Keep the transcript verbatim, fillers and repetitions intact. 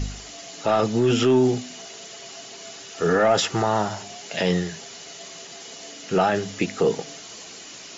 Kalguksu, rajma and lime pickle.